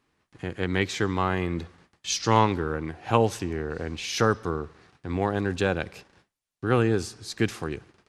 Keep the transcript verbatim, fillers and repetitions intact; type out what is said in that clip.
It, it makes your mind stronger and healthier and sharper and more energetic. It really is. It's good for you.